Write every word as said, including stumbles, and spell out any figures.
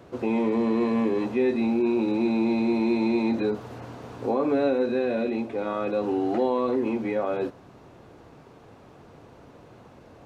جديد وما ذلك على الله بعزيز